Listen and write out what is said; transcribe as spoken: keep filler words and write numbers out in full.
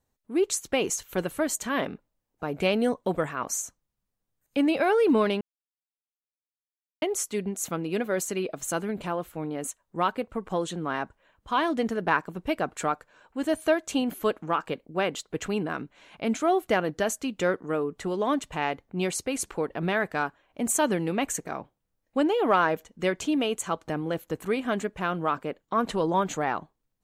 Reach Space for the First Time by Daniel Oberhaus. In the early morning, ten students from the University of Southern California's Rocket Propulsion Lab piled into the back of a pickup truck with a thirteen-foot rocket wedged between them and drove down a dusty dirt road to a launch pad near Spaceport America in southern New Mexico. When they arrived, their teammates helped them lift the three hundred pound rocket onto a launch rail.